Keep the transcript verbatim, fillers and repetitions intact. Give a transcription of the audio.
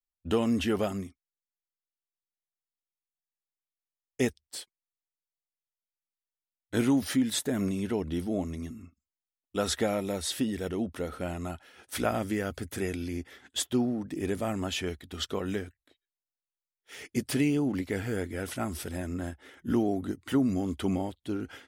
Don Giovanni. ett. En rofylld stämning rådde i våningen. La Scalas firade operastjärna Flavia Petrelli stod i det varma köket och skar lök. I tre olika högar framför henne låg plommontomater